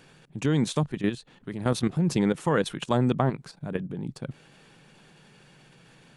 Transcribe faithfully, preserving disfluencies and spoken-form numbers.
During the stoppages, we can have some hunting in the forest which line the banks, added Benito.